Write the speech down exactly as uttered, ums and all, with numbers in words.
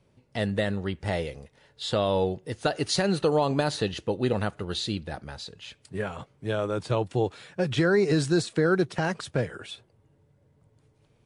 and then repaying. So it's, it sends the wrong message, but we don't have to receive that message. Yeah, yeah, that's helpful. Uh, Jerry, is this fair to taxpayers?